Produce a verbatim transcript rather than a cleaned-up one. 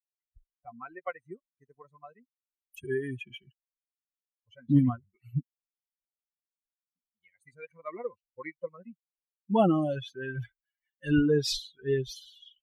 ¿Tan mal le pareció que te fueras al Madrid? Sí, sí, sí. O sea, muy mal. ¿Llegasteis a dejar de hablaros por irte al Madrid? Bueno, es, él, él es, es